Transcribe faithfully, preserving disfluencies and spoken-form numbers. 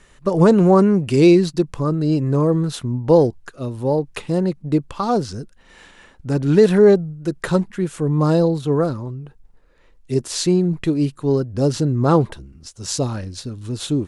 But when one gazed upon the enormous bulk of volcanic deposit that littered the country for miles around, it seemed to equal a dozen mountains the size of Vesuvius.